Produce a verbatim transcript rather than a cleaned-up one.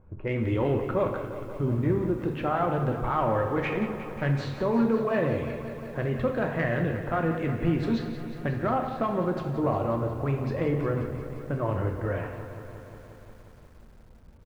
came the old cook, who knew that the child had the power of wishing, and stole it away. And he took a hen and cut it in pieces, and dropped some of its blood on the queen's apron and on her dress.